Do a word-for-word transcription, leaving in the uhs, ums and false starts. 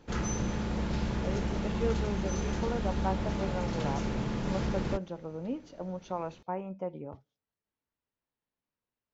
Edificació d'ús agrícola de planta quadrangular, amb els cantons arrodonits, amb un sol espai interior.